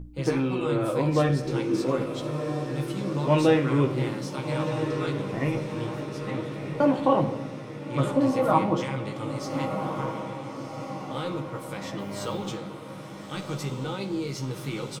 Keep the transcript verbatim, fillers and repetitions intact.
Online online جود يعني ده محترم مسؤول يقول عموش I'm a professional soldier. I put in nine years in the field